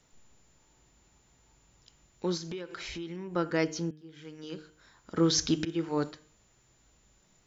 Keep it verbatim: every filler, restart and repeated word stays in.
узбек фильм богатенький жених русский перевод